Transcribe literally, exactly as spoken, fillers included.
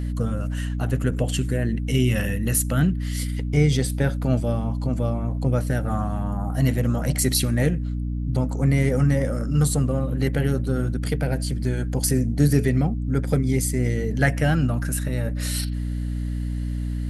euh, avec le Portugal et euh, l'Espagne. Et j'espère qu'on va, qu'on va, qu'on va faire un, un événement exceptionnel. Donc, on est, on est, euh, nous sommes dans les périodes de, de préparatifs de, pour ces deux événements. Le premier, c'est la CAN, donc ce serait euh,